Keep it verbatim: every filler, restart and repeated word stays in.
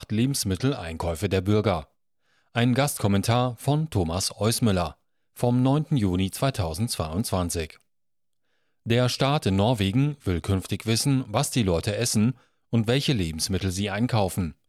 Lebensmitteleinkäufe der Bürger. Ein Gastkommentar von Thomas Eusmüller vom neunten Juni zweitausendzweiundzwanzig. Der Staat in Norwegen will künftig wissen, was die Leute essen und welche Lebensmittel sie einkaufen.